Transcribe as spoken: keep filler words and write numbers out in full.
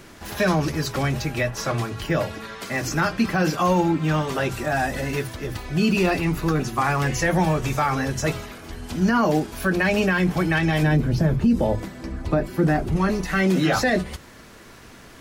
film is going to get someone killed. And it's not because, oh, you know, like, uh, if, if media influenced violence, everyone would be violent. It's like, no, for ninety-nine point nine nine nine percent of people, but for that one tiny yeah. percent,